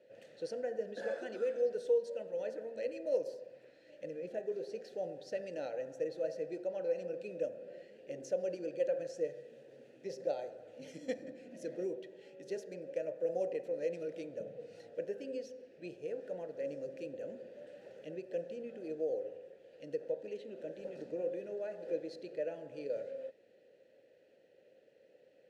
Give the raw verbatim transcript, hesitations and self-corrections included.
So sometimes they say, Mister Lakhani, where do all the souls come from? I say, from the animals. And if I go to a sixth form seminar, and that is why I say, we come out of the animal kingdom, and somebody will get up and say, this guy, he's a brute. He's just been kind of promoted from the animal kingdom. But the thing is, we have come out of the animal kingdom, and we continue to evolve. And the population will continue to grow. Do you know why? Because we stick around here.